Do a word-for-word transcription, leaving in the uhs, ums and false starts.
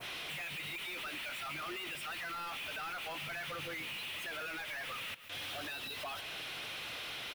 बंद कर मैं उन्हें दसना चाहना खुदा ना कौम खड़ा करो कोई इसे गल ना कराया करो और